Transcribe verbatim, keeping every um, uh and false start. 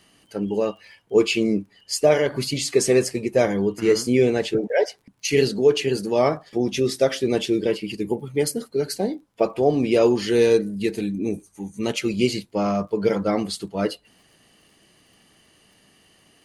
Там была очень старая акустическая советская гитара. Вот mm-hmm. я с нее начал играть. Через год, через два получилось так, что я начал играть в каких-то группах местных в Казахстане. Потом я уже где-то ну, начал ездить по, по городам, выступать.